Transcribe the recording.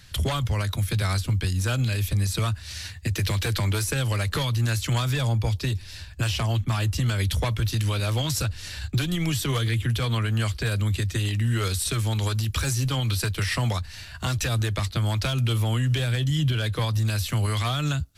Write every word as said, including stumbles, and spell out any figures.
trois pour la Confédération paysanne. La F N S E A était en tête en Deux-Sèvres. La coordination avait remporté la Charente-Maritime avec trois petites voix d'avance. Denis Mousseau, agriculteur dans le Niortais, a donc été élu ce vendredi président de cette chambre interdépartementale devant Hubert Elie de la coordination rurale.